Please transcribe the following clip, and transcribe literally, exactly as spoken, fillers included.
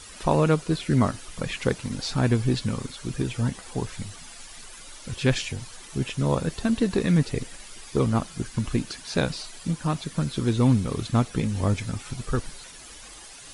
followed up this remark by striking the side of his nose with his right forefinger, a gesture which Noah attempted to imitate, though not with complete success, in consequence of his own nose not being large enough for the purpose.